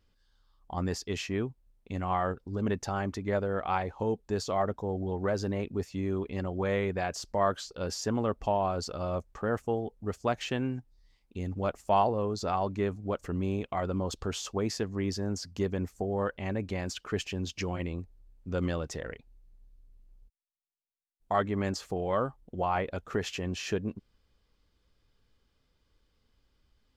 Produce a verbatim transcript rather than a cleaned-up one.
on this issue. In our limited time together, I hope this article will resonate with you in a way that sparks a similar pause of prayerful reflection. In what follows, I'll give what for me are the most persuasive reasons given for and against Christians joining the military. Arguments for why a Christian shouldn't